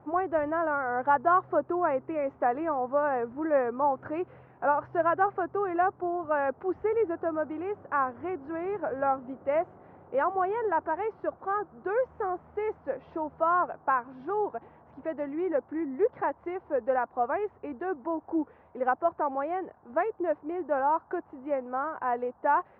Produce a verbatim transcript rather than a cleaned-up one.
Moins d'un an, là, un radar photo a été installé, on va vous le montrer. Alors, ce radar photo est là pour euh, pousser les automobilistes à réduire leur vitesse. Et en moyenne, l'appareil surprend deux cent six chauffeurs par jour, ce qui fait de lui le plus lucratif de la province et de beaucoup. Il rapporte en moyenne vingt-neuf mille dollars quotidiennement à l'État.